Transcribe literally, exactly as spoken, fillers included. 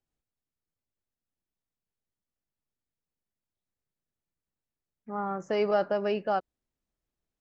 हाँ सही बात है, वही कहा।